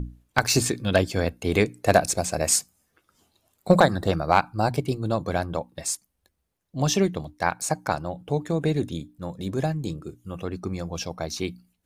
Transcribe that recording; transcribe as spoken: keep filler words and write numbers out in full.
アクシスの代表をやっている多田翼です。今回のテーマはマーケティングのブランドです。面白いと思ったサッカーの東京ヴェルディのリブランディングの取り組みをご紹介し、